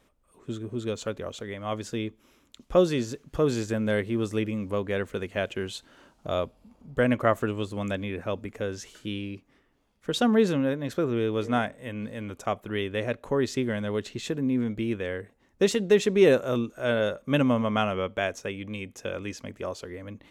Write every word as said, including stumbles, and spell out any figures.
who's who's going to start the All-Star game. Obviously, Posey's, Posey's in there. He was leading vote-getter for the catchers. Uh, Brandon Crawford was the one that needed help because he, for some reason, inexplicably, was not in, in the top three. They had Corey Seager in there, which he shouldn't even be there. There should there should be a, a, a minimum amount of at-bats that you need to at least make the All-Star game, and